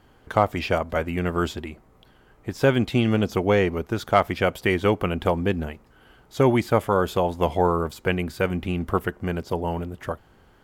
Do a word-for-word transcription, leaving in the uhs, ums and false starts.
coffee shop by the university. It's seventeen minutes away, but this coffee shop stays open until midnight, so we suffer ourselves the horror of spending seventeen perfect minutes alone in the truck.